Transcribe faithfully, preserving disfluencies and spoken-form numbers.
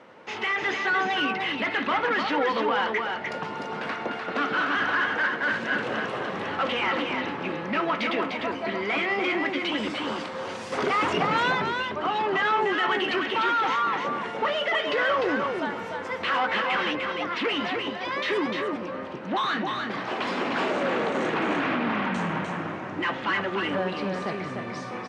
Stand aside! Let the botherers do all the work! Okay, Alice, you know what to do. Blend in with the team. Oh no, that would be too fast! What are you gonna do? Power cut coming, coming. Three, three, two, one. Now find the wheel. thirty seconds.